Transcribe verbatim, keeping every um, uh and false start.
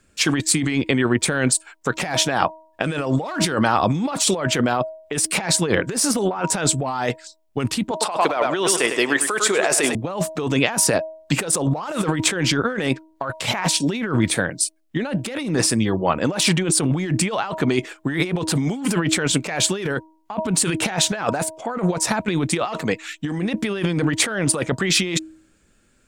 you're receiving in your returns for cash now. And then a larger amount, a much larger amount, is cash later. This is a lot of times why when people talk, talk about, about real estate, they refer to it as a wealth building asset, because a lot of the returns you're earning are cash later returns. You're not getting this in year one unless you're doing some weird deal alchemy where you're able to move the returns from cash later up into the cash now. That's part of what's happening with deal alchemy. You're manipulating the returns like appreciation